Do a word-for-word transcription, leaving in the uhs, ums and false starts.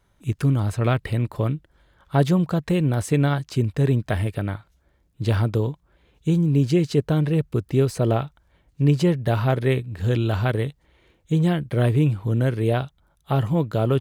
ᱤᱛᱩᱱ ᱟᱥᱲᱟ ᱴᱷᱮᱱ ᱠᱷᱚᱱ ᱟᱸᱡᱚᱢ ᱠᱟᱛᱮ ᱱᱟᱥᱮᱱᱟᱜ ᱪᱤᱱᱛᱟᱹ ᱨᱤᱧ ᱛᱟᱦᱮᱸ ᱠᱟᱱᱟ, ᱡᱟᱦᱟᱸ ᱫᱚ ᱤᱧ ᱱᱤᱡᱮ ᱪᱮᱛᱟᱱ ᱨᱮ ᱯᱟᱹᱛᱭᱟᱹᱣ ᱥᱟᱞᱟᱜ ᱱᱤᱡᱮᱨ ᱰᱟᱦᱟᱨ ᱨᱮ ᱜᱷᱟᱹᱞ ᱞᱟᱦᱟᱨᱮ ᱤᱧᱟᱹᱜ ᱰᱨᱟᱭᱵᱷᱤᱝ ᱦᱩᱱᱟᱹᱨ ᱨᱮᱭᱟᱜ ᱟᱨᱦᱚᱸ ᱜᱟᱞᱚᱪ